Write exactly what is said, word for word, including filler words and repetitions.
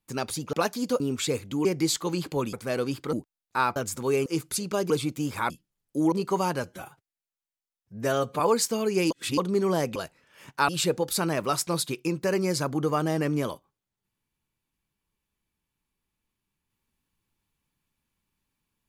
Například platí to ním všech důležitých diskových polí hardwarových prvků a zdvojení i v případě důležitých hardwarových úlníková data. Dell PowerStore je již od minulé gle a výše popsané vlastnosti interně zabudované nemělo.